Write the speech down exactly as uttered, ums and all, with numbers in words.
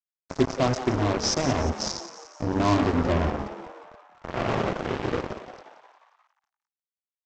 It's asking ourselves, not in God.